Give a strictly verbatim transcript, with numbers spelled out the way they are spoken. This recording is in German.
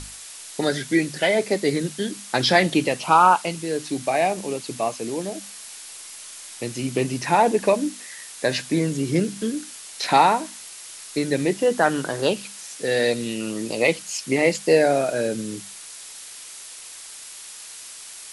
Guck mal, sie spielen Dreierkette hinten. Anscheinend geht der Tah entweder zu Bayern oder zu Barcelona. Wenn sie, wenn sie Tah bekommen, dann spielen sie hinten Tah in der Mitte, dann rechts, ähm, rechts, wie heißt der, ähm,